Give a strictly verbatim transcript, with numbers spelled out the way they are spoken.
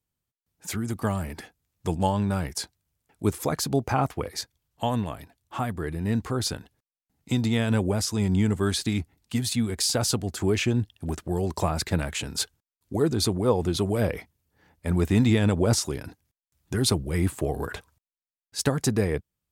Through the grind, the long nights, with flexible pathways, online, hybrid, and in-person, Indiana Wesleyan University gives you accessible tuition with world-class connections. Where there's a will, there's a way. And with Indiana Wesleyan, there's a way forward. Start today at